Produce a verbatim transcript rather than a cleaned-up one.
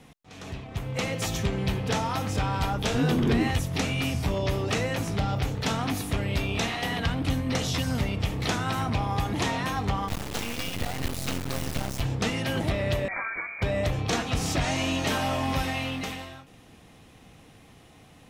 It's true, dogs are the best people. His love comes free and unconditionally. Come on, how long? She ain't him simply just little hair. But you say no way now.